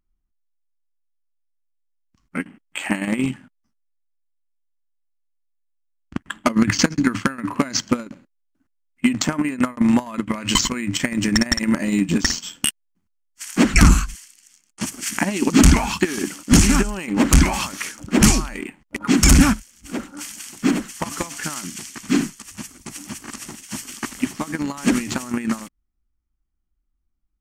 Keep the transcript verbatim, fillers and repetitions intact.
Okay. I've accepted your friend request, but you tell me you're not a mod, but I just saw you change your name and you just... Hey, what the fuck, dude? What are you doing? What the fuck? Why? Fuck off, cunt. You fucking lied to me telling me not...